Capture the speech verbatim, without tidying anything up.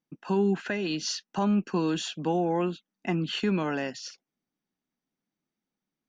Po-face, pompous, bored, and humorless.